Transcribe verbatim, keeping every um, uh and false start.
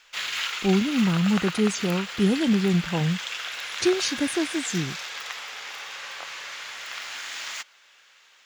不用盲目的追求别人的认同，真实的做自己。